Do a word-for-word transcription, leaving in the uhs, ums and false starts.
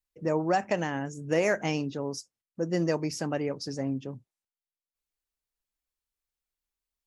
they'll recognize their angels, but then there'll be somebody else's angel.